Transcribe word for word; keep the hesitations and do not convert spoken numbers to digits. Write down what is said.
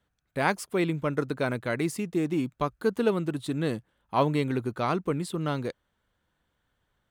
Tax filing பண்றதுக்கான கடைசி தேதி பக்கத்துல வந்துருச்சுன்னு அவங்க எங்களுக்கு கால் பண்ணி சொன்னாங்க.